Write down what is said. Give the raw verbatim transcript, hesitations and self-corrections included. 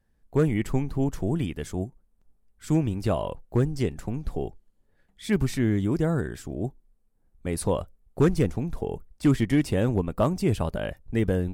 关于冲突处理的书，书名叫《关键冲突》，是不是有点耳熟？没错，关键冲突就是之前我们刚介绍的那本